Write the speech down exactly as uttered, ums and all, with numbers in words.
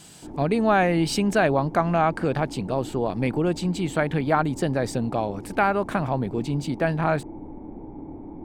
好，另外新债王冈拉克他警告说啊，美国的经济衰退压力正在升高、啊、这大家都看好美国经济，但是他